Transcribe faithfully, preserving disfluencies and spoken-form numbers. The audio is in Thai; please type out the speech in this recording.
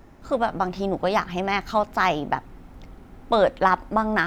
คือแบบบางทีหนูก็อยากให้แม่เข้าใจแบบเปิดรับบ้างนะ